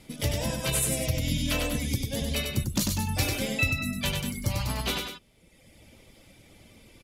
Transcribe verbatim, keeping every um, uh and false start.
Ever say you're leaving again?